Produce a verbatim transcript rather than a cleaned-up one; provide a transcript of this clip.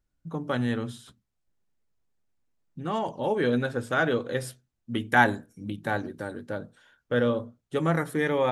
compañeros. No, obvio, es necesario, es vital, vital, vital, vital. Pero yo me refiero